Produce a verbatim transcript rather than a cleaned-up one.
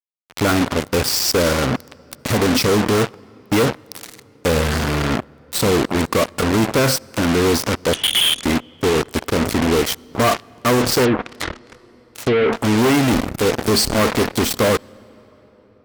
line of this um, head and shoulder here. Uh, so we've got a retest and there is the, the, the, the continuation. But I would say for really the, this market to start